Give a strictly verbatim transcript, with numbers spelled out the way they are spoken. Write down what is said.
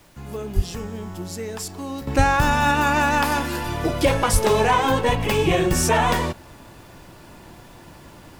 Vamos juntos escutar o que é Pastoral da Criança.